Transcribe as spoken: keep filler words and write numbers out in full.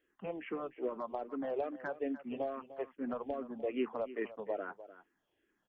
تم شد و به مردم اعلان کردیم که اینا قسم نرمال زندگی خود پیش ببره.